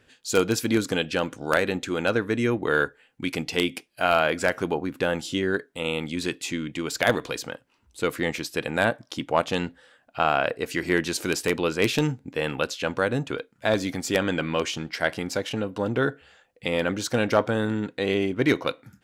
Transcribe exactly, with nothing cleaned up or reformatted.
So this video is going to jump right into another video where we can take uh, exactly what we've done here and use it to do a sky replacement. So if you're interested in that, keep watching. Uh, if you're here just for the stabilization, then let's jump right into it. As you can see, I'm in the motion tracking section of Blender, and I'm just going to drop in a video clip.